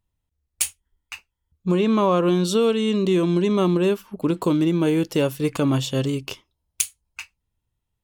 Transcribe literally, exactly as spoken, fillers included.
Mlima wa Rwenzori ndio mlima mrefu kuliko milima yote ya Afrika Mashariki.